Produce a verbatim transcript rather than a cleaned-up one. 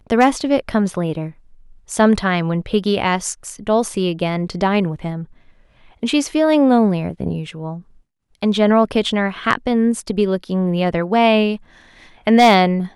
The rest of it comes later, sometime when Piggy asks Dulcie again to dine with him, and she's feeling lonelier than usual, and General Kitchener happens to be looking the other way, and then